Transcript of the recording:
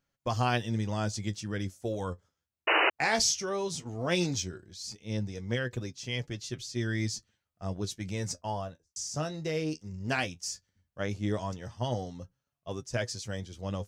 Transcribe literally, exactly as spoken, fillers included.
behind enemy lines to get you ready for Astros Rangers in the American League Championship Series, uh, which begins on Sunday night right here on your home of the Texas Rangers, one oh